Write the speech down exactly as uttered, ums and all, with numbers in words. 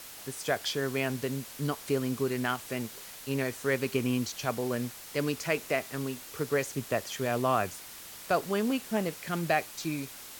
the structure around the not feeling good enough and, you know, forever getting into trouble. And then we take that and we progress with that through our lives. But when we kind of come back to